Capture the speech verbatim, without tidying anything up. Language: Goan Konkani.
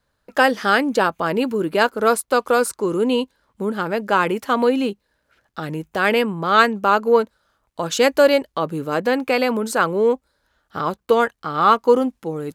एका ल्हान जापानी भुरग्याक रस्तो क्रॉस करुनी म्हूण हांवें गाडी थांबयली, आनी ताणें मान बागोवन अशे तरेन अभिवादन केलें म्हूण सांगूं, हांव तोंड आं करून पळयत